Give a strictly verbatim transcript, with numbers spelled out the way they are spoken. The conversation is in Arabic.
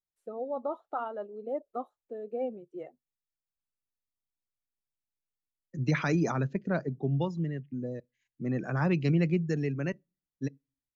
بس هو ضغط على الولاد ضغط جامد يعني. دي حقيقة على فكرة، الجمباز من ال... من الألعاب الجميلة جدا للبنات.